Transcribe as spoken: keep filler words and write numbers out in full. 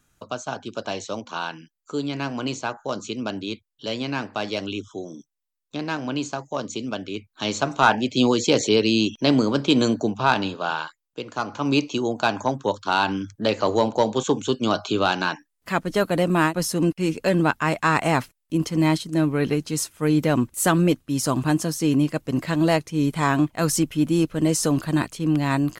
ประชาธิปไตยสองฐานคือยะนางมณีสาครศิลป์บัณฑิตและยะนางปายังลีฟุงยะนางมณีสาครศิลป์บัณฑิตให้สัมภาษณ์วิทยุเอเชียเสรีในมื้อวันที่หนึ่งกุมภาพันธ์นี้ว่าเป็นครั้งทำอิฐที่องค์การของพวกทานได้เข้าร่วมกองประชุมสุดยอดที่ว่านั้นข้าพเจ้าก็ได้มาประชุมที่เอิ้นว่า ไอ อาร์ เอฟInternational Religious Freedom Summit ปีสองพันยี่สิบสี่นี้ก็เป็นครั้งแรกที่ทาง แอล ซี พี ดี เพิ่นได้ส่งคณะทีมงาน